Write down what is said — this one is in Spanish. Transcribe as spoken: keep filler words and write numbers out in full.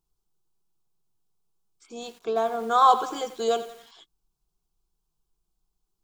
Sí, claro, no, pues el estudio